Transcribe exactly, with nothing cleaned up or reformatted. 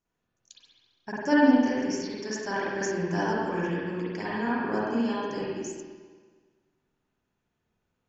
Actualmente el distrito está representado por el Republicano Rodney L. Davis.